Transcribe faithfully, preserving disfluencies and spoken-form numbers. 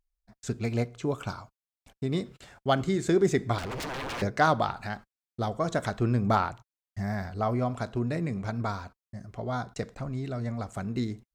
ศึกเล็กๆชั่วคราวทีนี้วันที่ซื้อไปสิบบาทเหลือเก้าบาทฮะเราก็จะขาดทุนหนึ่งบาทอ่าเรายอมขาดทุนได้ หนึ่งพัน บาทเพราะว่าเจ็บเท่านี้เรายังหลับฝันดี